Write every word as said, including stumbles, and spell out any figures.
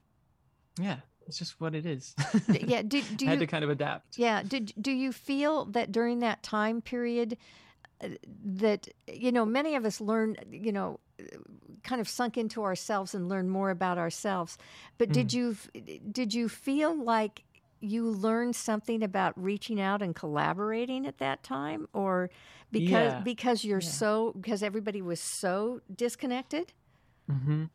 Yeah, it's just what it is. yeah, do, do I had you, to kind of adapt. Yeah, did do you feel that during that time period that, you know, many of us learn, you know, kind of sunk into ourselves and learn more about ourselves. But mm. did you did you feel like you learned something about reaching out and collaborating at that time, or because yeah. because you're yeah. so because everybody was so disconnected? Mm-hmm.